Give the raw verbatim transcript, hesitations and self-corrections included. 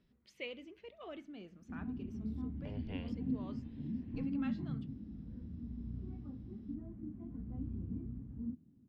seres inferiores mesmo, sabe? Que eles são super uhum. preconceituosos. Eu fico imaginando, tipo,